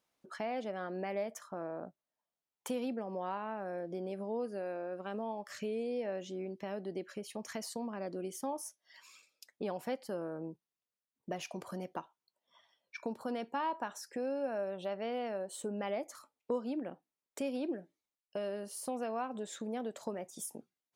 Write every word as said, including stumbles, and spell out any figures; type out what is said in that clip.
Après, j'avais un mal-être euh, terrible en moi, euh, des névroses euh, vraiment ancrées. Euh, j'ai eu une période de dépression très sombre à l'adolescence. Et en fait, euh, bah, je comprenais pas. Je comprenais pas parce que euh, j'avais euh, ce mal-être horrible, terrible, euh, sans avoir de souvenir de traumatisme.